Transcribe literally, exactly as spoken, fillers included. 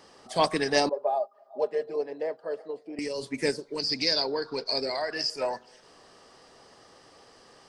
talking to them about what they're doing in their personal studios, because once again, I work with other artists, so